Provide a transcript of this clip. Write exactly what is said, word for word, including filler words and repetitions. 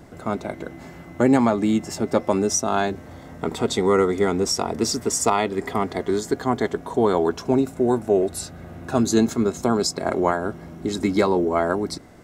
contactor. Right now my lead is hooked up on this side. I'm touching right over here on this side. This is the side of the contactor. This is the contactor coil where twenty-four volts comes in from the thermostat wire. These are the yellow wire, which